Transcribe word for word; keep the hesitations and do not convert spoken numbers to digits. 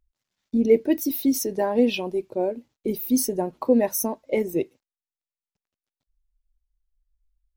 Il est petit-fils d'un régent d'école et fils d'un commerçant aisé.